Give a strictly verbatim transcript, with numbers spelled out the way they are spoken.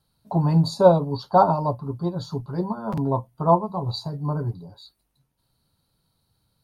Comença a buscar a la propera Suprema amb la prova de les set meravelles.